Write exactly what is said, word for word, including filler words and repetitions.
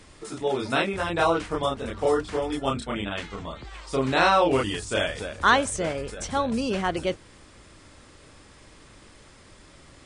It's as low as ninety-nine dollars per month and Accords for only one hundred twenty-nine dollars per month. So now what do you say? I say, tell me how to get